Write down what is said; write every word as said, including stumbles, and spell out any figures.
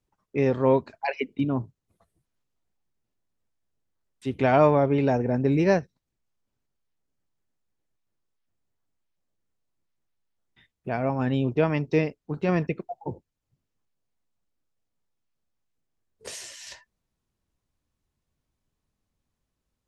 eh, rock argentino. Sí, claro, Babi, las grandes ligas. Claro, man, y últimamente, últimamente como,